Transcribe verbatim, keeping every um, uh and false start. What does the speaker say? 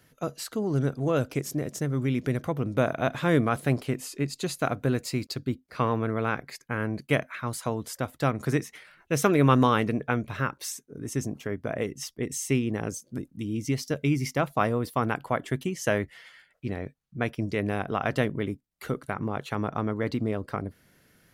At school and at work, it's it's never really been a problem. But at home, I think it's it's just that ability to be calm and relaxed and get household stuff done. Because it's there's something in my mind, and, and perhaps this isn't true, but it's it's seen as the, the easiest easy stuff. I always find that quite tricky. So, you know, making dinner, like I don't really cook that much. I'm a, I'm a ready meal kind of